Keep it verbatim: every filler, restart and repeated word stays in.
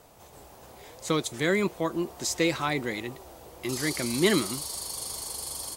So it's very important to stay hydrated and drink a minimum